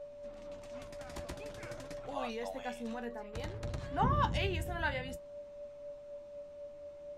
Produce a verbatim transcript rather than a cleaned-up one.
Uy, este casi muere también. ¡No! ¡Ey! Este no lo había visto.